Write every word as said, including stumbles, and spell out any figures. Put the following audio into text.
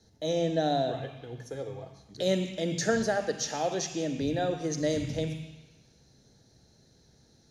And uh, right, no one can say otherwise. And and turns out that Childish Gambino, his name came